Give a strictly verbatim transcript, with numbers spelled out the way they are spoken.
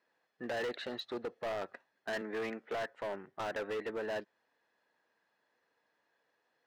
Directions to the park and viewing platform are available at